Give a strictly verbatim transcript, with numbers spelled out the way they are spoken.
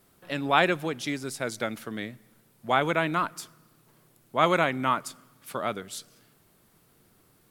in light of what Jesus has done for me, why would I not? Why would I not for others?